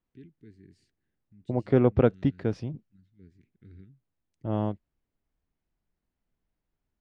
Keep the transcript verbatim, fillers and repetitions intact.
piel, pues es Como que lo muchísimo más, practica, ¿sí? más fácil. Ajá. Ah,